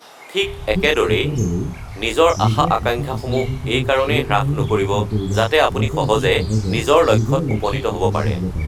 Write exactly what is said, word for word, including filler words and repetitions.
ঠিক একেদৰেই নিজৰ আশা আকাংক্ষাসমূহ এই কাৰণেই হ্ৰাস নকৰিব যাতে আপুনি সহজে নিজৰ লক্ষ্যত উপনীত হ'ব পাৰে।